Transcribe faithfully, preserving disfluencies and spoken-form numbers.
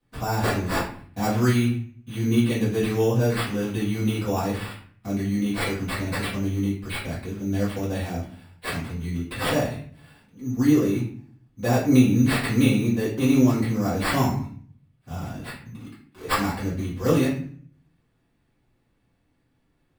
classes. Every unique individual has lived a unique life under unique circumstances from a unique perspective, and therefore they have something unique to say. Really, that means to me that anyone can write a song. Uh, it's not going to be brilliant.